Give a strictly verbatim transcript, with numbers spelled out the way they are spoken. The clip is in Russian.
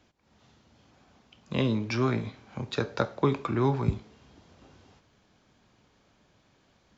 эй джой у тебя такой клевой